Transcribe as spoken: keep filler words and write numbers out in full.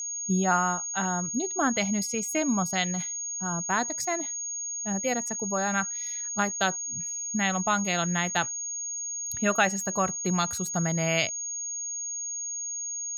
Ja äh, nyt mä oon tehnyt siis semmoisen äh, päätöksen, äh, tiedätkö, kun voi aina laittaa, näillä on pankeilla on näitä, jokaisesta korttimaksusta menee